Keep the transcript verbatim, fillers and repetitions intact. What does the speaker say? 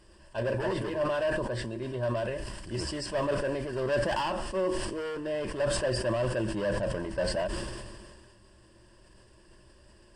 अगर कश्मीर हमारा है तो कश्मीरी भी हमारे, इस चीज़ को अमल करने की ज़रूरत है। आपने एक लफ्ज़ का इस्तेमाल कल किया था पंडिता साहब,